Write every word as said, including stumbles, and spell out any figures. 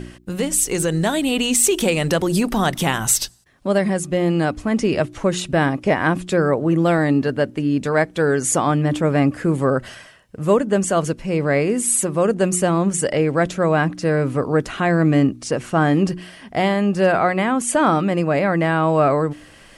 This is a nine eighty C K N W podcast. Well, there has been uh, plenty of pushback after we learned that the directors on Metro Vancouver voted themselves a pay raise, voted themselves a retroactive retirement fund, and uh, are now some, anyway, are now uh, or